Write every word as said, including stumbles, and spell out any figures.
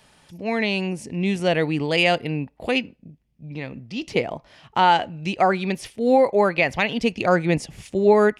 morning's newsletter, we lay out in quite, you know, detail uh, the arguments for or against. Why don't you take the arguments for